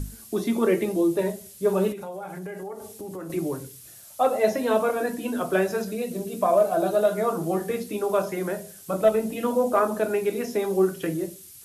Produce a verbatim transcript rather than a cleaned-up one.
उसी को रेटिंग बोलते हैं। ये वही लिखा हुआ है hundred volt to twenty volt. अब ऐसे यहाँ पर मैंने तीन अप्लायंसेस लिए जिनकी पावर अलग अलग है और वोल्टेज तीनों का सेम है, मतलब इन तीनों को काम करने के लिए सेम वोल्ट चाहिए।